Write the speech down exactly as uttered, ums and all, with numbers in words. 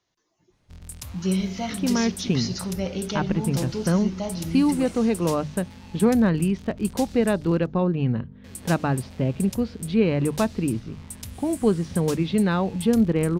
Rick Martins. Apresentação: Silvia Torreglossa, jornalista e cooperadora paulina. Trabalhos técnicos de Hélio Patrizzi. Composição original de André Lu.